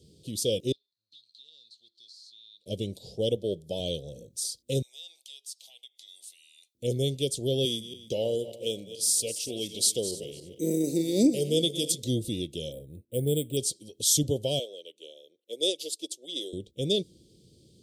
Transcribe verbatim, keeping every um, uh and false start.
you said, it begins with this scene of incredible violence, and then gets kind of goofy, and then gets really dark and sexually disturbing, mm-hmm. and then it gets goofy again, and then it gets super violent again, and then it just gets weird, and then